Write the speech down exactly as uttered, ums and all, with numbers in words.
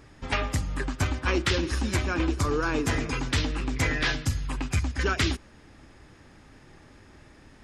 I can see it on the horizon. Jah is